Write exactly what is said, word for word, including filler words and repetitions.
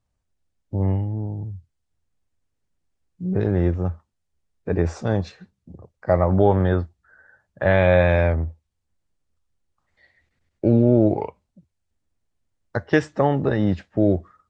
Hum, beleza. Interessante. Cara, boa mesmo. É, o, a questão daí, tipo.